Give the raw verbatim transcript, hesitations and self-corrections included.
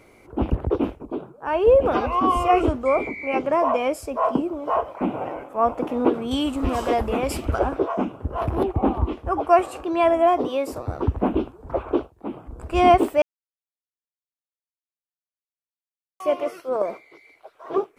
Aí, mano, se ajudou, me agradece aqui, né? Volta aqui no vídeo, me agradece, pá. Eu gosto que me agradeçam, mano. Porque é feio ser a pessoa.